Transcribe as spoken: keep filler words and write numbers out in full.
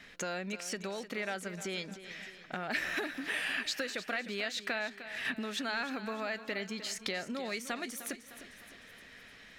Миксидол три раза в день. Что еще? Пробежка нужна, бывает периодически. Ну и самодисциплина.